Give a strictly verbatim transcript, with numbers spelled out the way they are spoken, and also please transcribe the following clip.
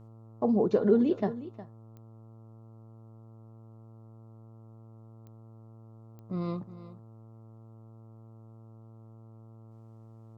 Không hỗ trợ đưa lead à? Ừ.